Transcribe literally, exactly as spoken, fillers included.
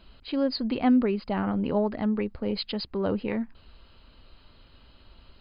She lives with the Embrys down on the old Embry place just below here.